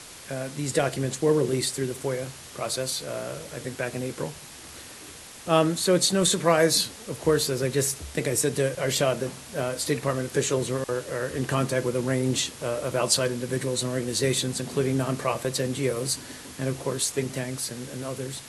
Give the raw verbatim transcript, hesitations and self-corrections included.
Uh, these documents were released through the FOIA process, uh, I think back in April. Um, so it's no surprise, of course, as I just think I said to Arshad, that uh, State Department officials are, are in contact with a range uh, of outside individuals and organizations, including nonprofits, N G Os, and of course think tanks and, and others.